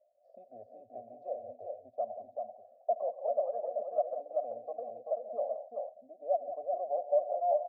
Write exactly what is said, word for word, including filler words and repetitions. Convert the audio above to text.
intelligente, diciamo così. Ecco, voi lavorerete sull'apprendimento per imitazione, l'idea che questi robot possano